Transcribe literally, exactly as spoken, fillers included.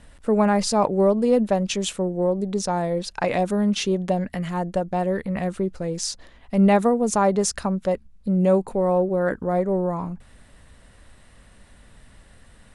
For when I sought worldly adventures for worldly desires, I ever achieved them and had the better in every place. And never was I discomfit in no quarrel were it right or wrong.